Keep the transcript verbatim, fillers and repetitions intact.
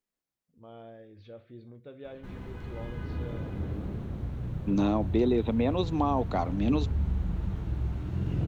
Mas já fiz muita viagem de virtual nesse ano. Não, beleza. Menos mal, cara. Menos